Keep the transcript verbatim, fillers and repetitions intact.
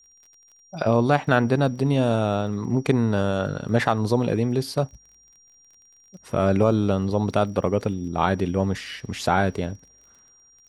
آه، والله احنا عندنا الدنيا ممكن آه، ماشي على النظام القديم لسه. فاللي هو النظام بتاع الدرجات العادي اللي هو مش مش ساعات يعني.